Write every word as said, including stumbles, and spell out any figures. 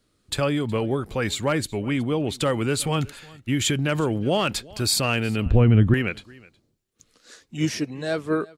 tell you about workplace rights, but we will. We'll start with this one. You should never want to sign an employment agreement. You should never